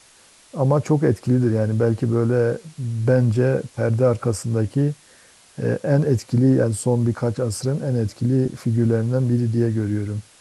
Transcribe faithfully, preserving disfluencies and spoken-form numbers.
Ama çok etkilidir yani belki böyle bence perde arkasındaki e, en etkili yani son birkaç asrın en etkili figürlerinden biri diye görüyorum.